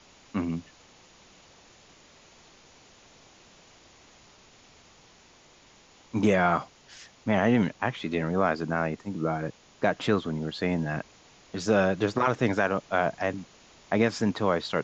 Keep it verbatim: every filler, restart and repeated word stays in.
Mhm. Yeah. Man, I didn't actually didn't realize it now that you think about it. Got chills when you were saying that. There's uh there's a lot of things I don't uh I I guess until I start